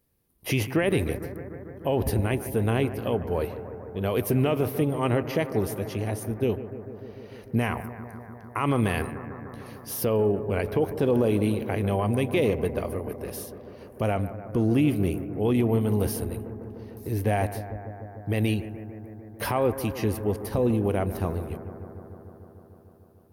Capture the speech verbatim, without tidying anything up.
She's dreading it. Oh, tonight's the night. Oh, boy. You know, it's another thing on her checklist that she has to do. Now, I'm a man. So when I talk to the lady, I know I'm the gay bedover with this. But um, believe me, all you women listening, is that many college teachers will tell you what I'm telling you.